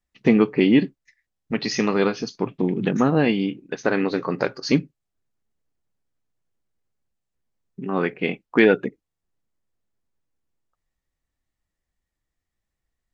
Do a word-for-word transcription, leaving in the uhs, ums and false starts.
Tengo que ir. Muchísimas gracias por tu llamada y estaremos en contacto, ¿sí? No de qué. Cuídate.